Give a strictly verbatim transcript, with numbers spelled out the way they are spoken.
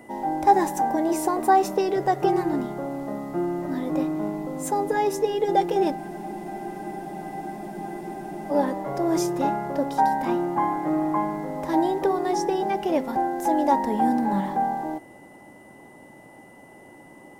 ただそこに存在しているだけなのに、まるで存在しているだけで、はどうしてと聞きたい。他人と同じでいなければ罪だというのなら、